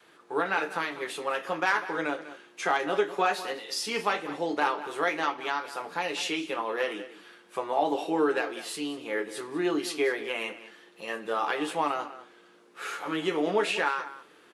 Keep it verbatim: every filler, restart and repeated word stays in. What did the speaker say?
We're running out of time here, so when I come back, we're going to try another quest and see if I can hold out, because right now, to be honest, I'm kind of shaken already from all the horror that we've seen here. It's a really scary game, and uh, I just want to, I'm going to give it one more shot.